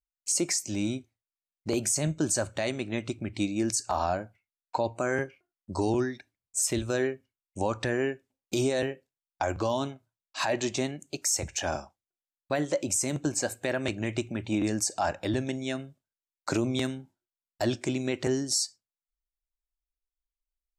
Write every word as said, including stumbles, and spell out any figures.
Sixthly, the examples of diamagnetic materials are copper, gold, silver, water, air, argon, hydrogen, et cetera. While the examples of paramagnetic materials are aluminium, chromium, alkali metals,